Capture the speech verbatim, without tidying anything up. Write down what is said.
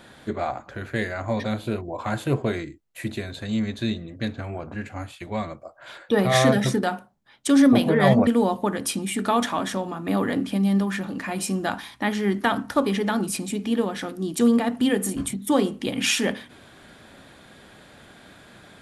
对吧？颓废，然后但是我还是会去健身，因为这已经变成我的日常习惯了吧。对，是的，它是的，就是不每个会让我，人低落或者情绪高潮的时候嘛，没有人天天都是很开心的。但是当，特别是当你情绪低落的时候，你就应该逼着自己去做一点事，